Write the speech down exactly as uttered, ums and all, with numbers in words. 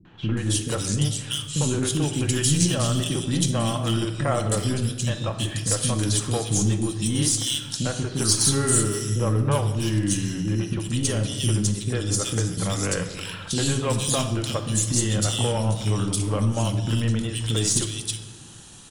Celui des États-Unis sont des ressources jeudi en Éthiopie dans le cadre d'une intensification des efforts pour négocier un cessez-le-feu dans le nord du, de l'Éthiopie, a indiqué le ministère des Affaires étrangères. Les deux hommes semblent faciliter un accord entre le gouvernement du Premier ministre éthiopien